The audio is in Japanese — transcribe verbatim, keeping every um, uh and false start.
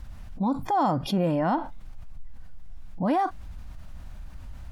もっと綺麗よ。おや